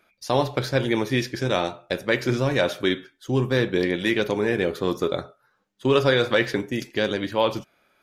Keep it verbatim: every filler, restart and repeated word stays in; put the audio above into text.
Samas peaks jälgima siiski seda, et väikses aias võib suur veepeegel liiga domineerivaks osutuda. Suures aias väiksem tiik jälle visuaalselt